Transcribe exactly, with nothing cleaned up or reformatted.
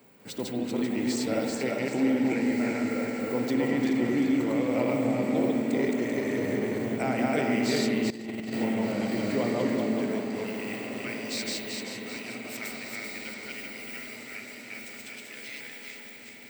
Questo punto di vista è un continente più ricco al mondo che ha i paesi con il più alto numero di paesi.